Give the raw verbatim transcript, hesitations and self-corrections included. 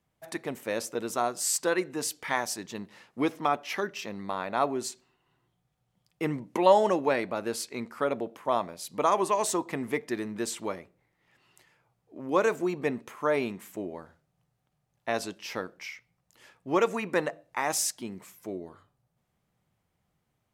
have to confess that as I studied this passage and with my church in mind, I was in blown away by this incredible promise. But I was also convicted in this way. What have we been praying for as a church? What have we been asking for?